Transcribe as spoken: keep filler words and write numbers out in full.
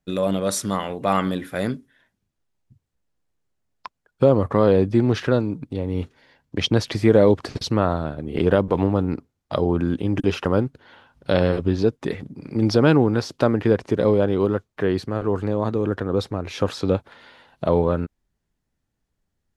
اللي هو انا بسمع وبعمل، فاهم؟ فاهمك اه. يعني دي المشكلة إن- يعني مش ناس كتيرة أوي بتسمع يعني راب عموما أو الإنجليش كمان. آه بالذات من زمان، والناس بتعمل كده كتير أوي. يعني يقولك يسمع له أغنية واحدة ويقولك أنا بسمع للشخص ده، أو